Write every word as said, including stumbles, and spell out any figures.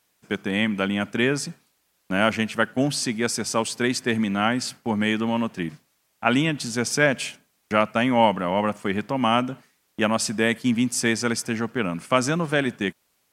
P T M da linha treze, né, a gente vai conseguir acessar os três terminais por meio do monotrilho. A linha dezessete já está em obra, a obra foi retomada e a nossa ideia é que em vinte e seis ela esteja operando. Fazendo o V L T